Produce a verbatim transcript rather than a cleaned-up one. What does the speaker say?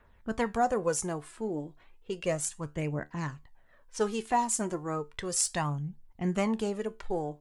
But their brother was no fool. He guessed what they were at. So he fastened the rope to a stone, and then gave it a pull,